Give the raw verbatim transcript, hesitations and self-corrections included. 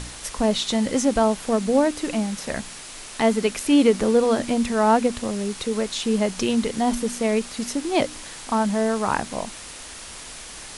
This question Isabelle forbore to answer, as it exceeded the little interrogatory to which she had deemed it necessary to submit on her arrival.